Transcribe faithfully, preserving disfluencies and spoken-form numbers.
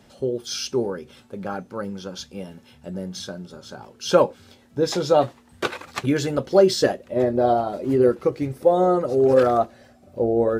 whole story that God brings us in and then sends us out. So this is uh, using the play set and uh, either Cooking Fun or uh, or